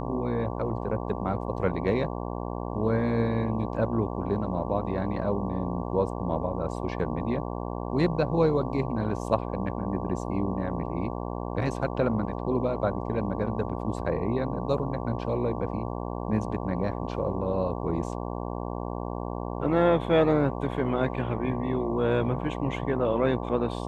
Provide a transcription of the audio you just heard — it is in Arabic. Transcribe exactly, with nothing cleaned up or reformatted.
وحاول ترتب معاه الفترة اللي جاية، ونتقابلوا كلنا مع بعض يعني، او نتواصل مع بعض على السوشيال ميديا، ويبدأ هو يوجهنا للصح ان احنا ندرس ايه ونعمل ايه، بحيث حتى لما ندخله بقى بعد كده المجال ده بفلوس حقيقية نقدروا ان احنا ان شاء الله يبقى فيه نسبة نجاح ان شاء الله كويسة. انا فعلا اتفق معاك يا حبيبي، ومفيش مشكلة، قريب خالص